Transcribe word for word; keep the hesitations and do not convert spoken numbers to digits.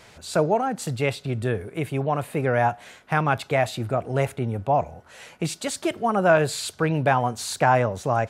So what I'd suggest you do if you want to figure out how much gas you've got left in your bottle is just get one of those spring balance scales like